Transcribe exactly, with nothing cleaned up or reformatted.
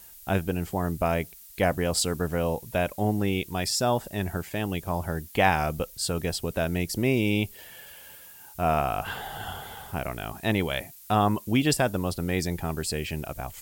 I've been informed by Gabrielle Soberville that only myself and her family call her Gab. So guess what that makes me? Uh, I don't know. Anyway, um, we just had the most amazing conversation about